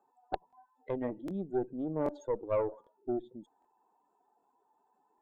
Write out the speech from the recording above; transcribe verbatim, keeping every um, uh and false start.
Energie wird niemals verbraucht, höchstens